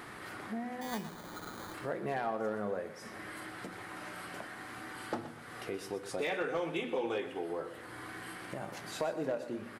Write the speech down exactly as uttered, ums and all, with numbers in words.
Right now, there are no legs. Case looks like standard Home Depot legs will work. Yeah, slightly dusty.